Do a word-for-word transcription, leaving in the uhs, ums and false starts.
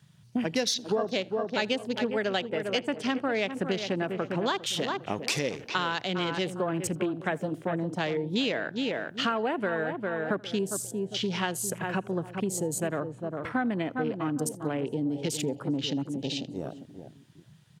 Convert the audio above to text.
I guess. Well, okay. Well, I guess we could word it like this. It's a temporary exhibition of her collection. Okay. Uh, and it is going to be present for an entire year. Year. However, her piece, she has a couple of pieces that are permanently on display in the History of Cremation exhibition. Yeah.